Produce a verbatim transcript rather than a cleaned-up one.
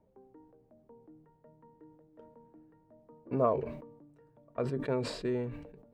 Now, as you can see